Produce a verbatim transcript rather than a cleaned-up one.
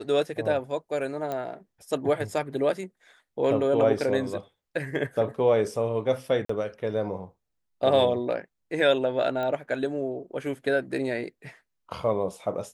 دلوقتي كده اه. بفكر ان انا اتصل بواحد صاحبي دلوقتي واقول طب له يلا بكره كويس ننزل. والله. طب كويس، هو جاب فايدة بقى الكلام اهو. اه تمام. والله. يلا بقى انا هروح اكلمه واشوف كده الدنيا ايه. خلاص هبقى